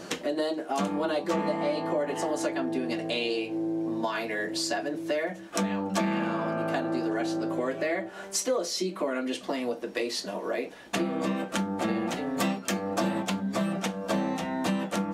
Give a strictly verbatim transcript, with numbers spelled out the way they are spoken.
And then um, when I go to the A chord, it's almost like I'm doing an A minor seventh there. Down, down. You kind of do the rest of the chord there. It's still a C chord, I'm just playing with the bass note, right?